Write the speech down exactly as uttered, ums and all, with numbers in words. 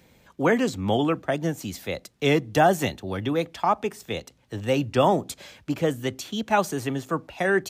Where does molar pregnancies fit? It doesn't. Where do ectopics fit? They don't, because the T-P A L system is for parity.